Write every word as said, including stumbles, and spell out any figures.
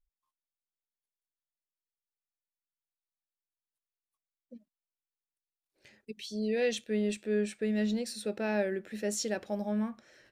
Et puis ouais, je peux, je peux, je peux imaginer que ce soit pas euh, le plus facile à prendre en main.